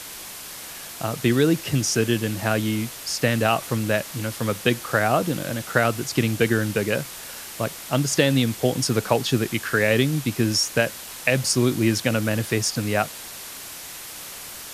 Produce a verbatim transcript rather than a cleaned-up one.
Uh, be really considered in how you stand out from that, you know, from a big crowd and a, and a crowd that's getting bigger and bigger. Like, understand the importance of the culture that you're creating, because that absolutely is going to manifest in the out